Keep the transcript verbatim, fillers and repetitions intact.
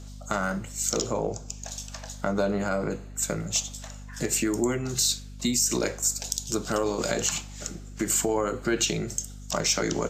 and fill hole, and then you have it finished. If you wouldn't deselect the parallel edge before bridging, I'll show you what